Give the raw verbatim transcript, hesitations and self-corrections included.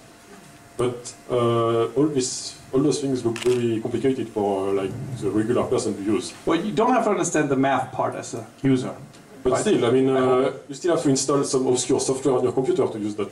But uh, all this, all those things look really complicated for uh, like the regular person to use. Well, you don't have to understand the math part as a user. But right? still, I mean, uh, you still have to install some obscure software on your computer to use that.